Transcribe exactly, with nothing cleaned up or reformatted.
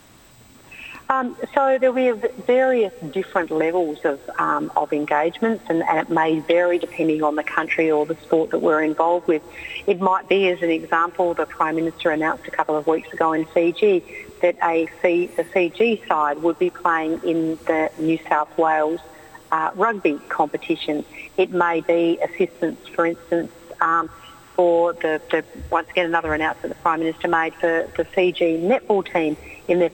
Um, so there'll be various different levels of, um, of engagements, and, and it may vary depending on the country or the sport that we're involved with. It might be, as an example, the Prime Minister announced a couple of weeks ago in Fiji that a F- the Fiji side would be playing in the New South Wales uh, rugby competition. It may be assistance, for instance, um, for the, the, once again, another announcement the Prime Minister made for the Fiji netball team in their